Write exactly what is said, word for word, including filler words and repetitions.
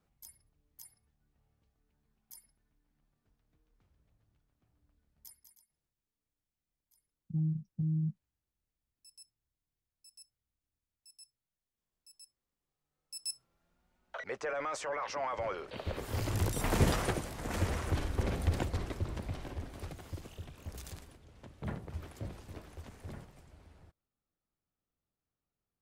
Mettez la main sur l'argent avant eux.